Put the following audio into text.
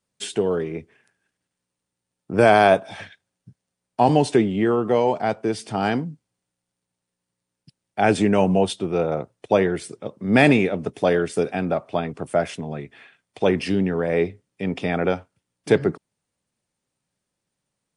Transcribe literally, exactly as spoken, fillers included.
story that almost a year ago at this time, as you know, most of the players, many of the players that end up playing professionally play junior A in Canada, typically